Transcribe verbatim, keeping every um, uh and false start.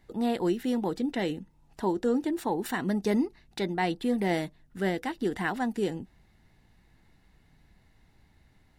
nghe Ủy viên Bộ Chính trị, Thủ tướng Chính phủ Phạm Minh Chính trình bày chuyên đề về các dự thảo văn kiện